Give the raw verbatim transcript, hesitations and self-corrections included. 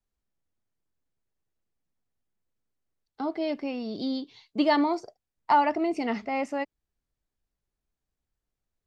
Ok, ok. Y digamos, ahora que mencionaste eso de